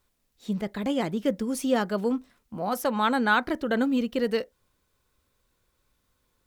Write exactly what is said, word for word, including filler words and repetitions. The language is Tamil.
இந்த கடை அதிக தூசியாகவும், மோசமான நாற்றத்துடனும் இருக்கிறது.